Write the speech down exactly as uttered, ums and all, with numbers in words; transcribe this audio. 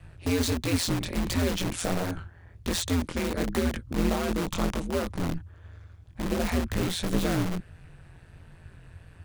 He is a decent, intelligent fellow, distinctly a good, reliable type of workman, and with a headpiece of his own.